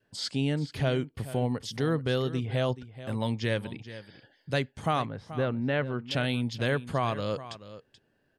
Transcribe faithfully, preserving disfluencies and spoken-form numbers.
skin, skin coat, performance, performance durability, durability, health, health and longevity. And longevity. They promise, they promise they'll never they'll change, change their product, their product